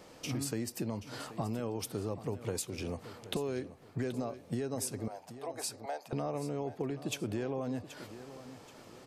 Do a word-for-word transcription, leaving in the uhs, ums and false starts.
mm-hmm. sa istinom, a ne ovo što je zapravo presuđeno. To je jedna, jedan segment. Drugi segment je naravno i ovo političko djelovanje